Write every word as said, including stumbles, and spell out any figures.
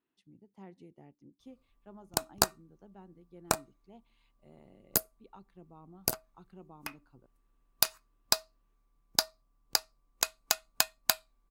açmayı da tercih ederdim ki Ramazan ayında da ben de genellikle e, bir akrabama, akrabamda kalırım.